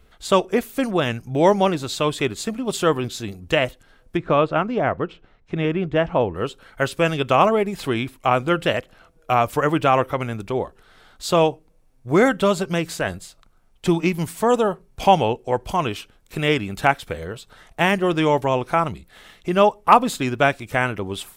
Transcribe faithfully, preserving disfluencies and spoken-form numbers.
So if and when more money is associated simply with servicing debt, because on the average, Canadian debt holders are spending one dollar eighty-three on their debt uh, for every dollar coming in the door. So where does it make sense to even further pummel or punish Canadian taxpayers and or the overall economy? You know, obviously the Bank of Canada was